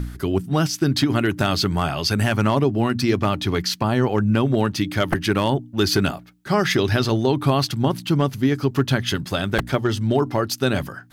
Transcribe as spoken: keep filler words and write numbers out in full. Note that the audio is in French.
with less than two hundred thousand miles and have an auto warranty about to expire or no warranty coverage at all? Listen up. CarShield has a low-cost month-to-month vehicle protection plan that covers more parts than ever.